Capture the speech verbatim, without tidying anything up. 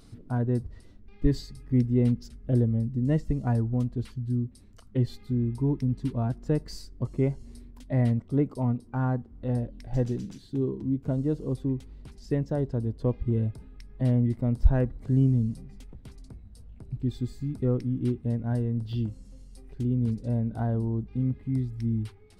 added this gradient element. The next thing I want us to do is to go into our text, okay, and click on add a heading. So we can just also center it at the top here, and you can type cleaning. Okay, so C L E A N I N G, cleaning, and I would increase the